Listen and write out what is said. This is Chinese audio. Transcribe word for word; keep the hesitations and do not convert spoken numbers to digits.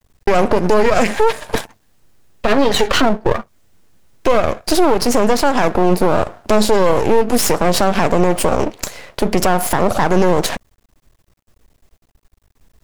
玩滚多远，赶紧去探索。对，就是我之前在上海工作，但是因为不喜欢上海的那种就比较繁华的那种城